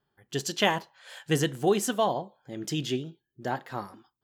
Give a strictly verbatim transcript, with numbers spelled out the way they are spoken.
just to chat, visit voice of all m t g dot com.